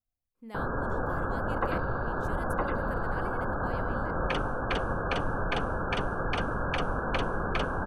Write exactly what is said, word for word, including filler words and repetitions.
நான் புது கார் வாங்கியிருக்கேன். இன்சூரன்ஸ் போட்டிருக்கிறதுனால எனக்கு பயம் இல்ல.